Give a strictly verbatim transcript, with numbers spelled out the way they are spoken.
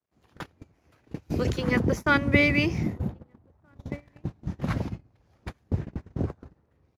Looking at the sun, baby.